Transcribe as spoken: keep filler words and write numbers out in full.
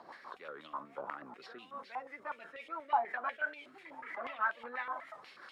going on behind the scenes.